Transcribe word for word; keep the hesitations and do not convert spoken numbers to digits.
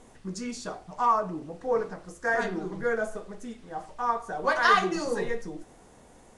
My G-Shock, my all do, my polo top, my sky blue, my girl that suck my teeth, me have to ask her, what I do? Say you too